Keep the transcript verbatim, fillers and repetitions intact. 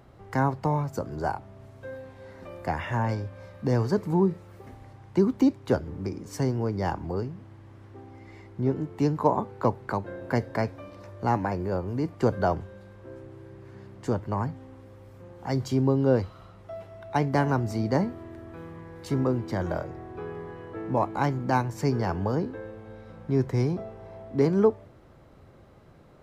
cao to rậm rạp. Cả hai đều rất vui, tíu tít chuẩn bị xây ngôi nhà mới. Những tiếng gõ cộc cộc cạch cạch làm ảnh hưởng đến chuột đồng. Chuột nói: "Anh chim ưng ơi, anh đang làm gì đấy?" Chim ưng trả lời: "Bọn anh đang xây nhà mới. Như thế, đến lúc